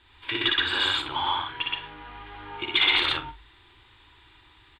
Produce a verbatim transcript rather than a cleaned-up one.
It possesses the wand. It takes up